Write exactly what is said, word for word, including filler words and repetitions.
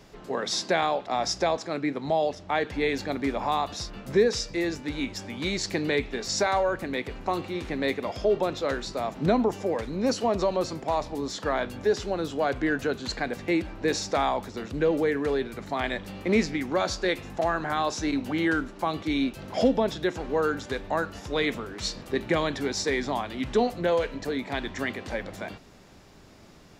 or a stout. Uh, stout's gonna be the malt, I P A is gonna be the hops. This is the yeast. The yeast can make this sour, can make it funky, can make it a whole bunch of other stuff. Number four, and this one's almost impossible to describe. This one is why beer judges kind of hate this style, because there's no way really to define it. It needs to be rustic, farmhousey, weird, funky, a whole bunch of different words that aren't flavors that go into a saison. And you don't know it until you kind of drink it type of thing.